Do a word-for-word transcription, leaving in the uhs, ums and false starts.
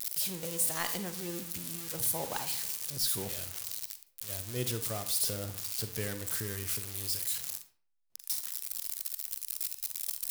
conveys that in a really beautiful way. That's cool. Yeah, yeah. Major props to, to Bear McCreary for the music.